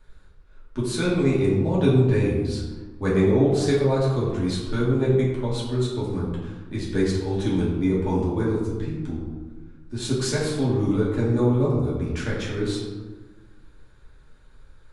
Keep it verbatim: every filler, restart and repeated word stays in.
But certainly in modern days, when in all civilized countries permanently prosperous government is based ultimately upon the will of the people, the successful ruler can no longer be treacherous.